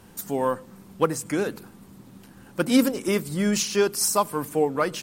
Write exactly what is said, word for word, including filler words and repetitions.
for what is good. But even if you should suffer for righteousness,